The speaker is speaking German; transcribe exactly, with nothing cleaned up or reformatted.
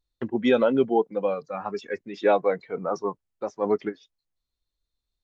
zum Probieren angeboten, aber da habe ich echt nicht ja sagen können. Also das war wirklich